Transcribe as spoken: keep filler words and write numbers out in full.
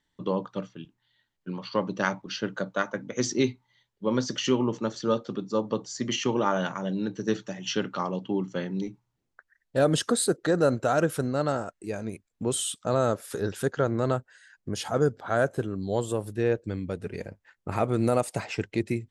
أكتر في ال في المشروع بتاعك والشركة بتاعتك، بحيث إيه، تبقى ماسك شغل وفي نفس الوقت بتضبّط تسيب الشغل على على إن أنت تفتح الشركة على طول، فاهمني؟ يعني مش قصة كده، انت عارف ان انا يعني بص، انا في الفكرة ان انا مش حابب حياة الموظف ديت من بدري. يعني انا حابب ان انا افتح شركتي